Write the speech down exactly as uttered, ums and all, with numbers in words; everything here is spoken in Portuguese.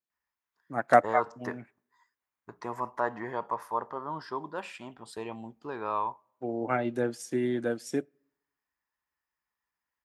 Na É, eu te Catalonia. eu tenho vontade de viajar pra fora pra ver um jogo da Champions, seria muito legal. Porra, aí deve ser deve ser